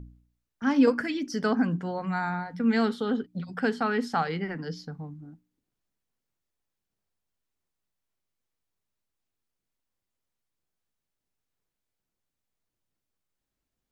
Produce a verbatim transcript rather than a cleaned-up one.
啊，游客一直都很多吗？就没有说是游客稍微少一点的时候吗？